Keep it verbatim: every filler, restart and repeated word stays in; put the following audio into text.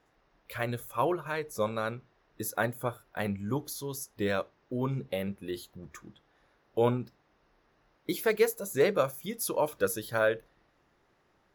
keine Faulheit, sondern ist einfach ein Luxus, der unendlich gut tut. Und ich vergesse das selber viel zu oft, dass ich halt